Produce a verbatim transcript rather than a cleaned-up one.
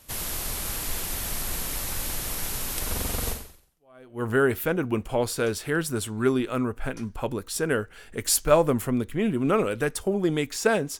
Why we're very offended when Paul says, here's this really unrepentant public sinner, expel them from the community. Well, no, no, that totally makes sense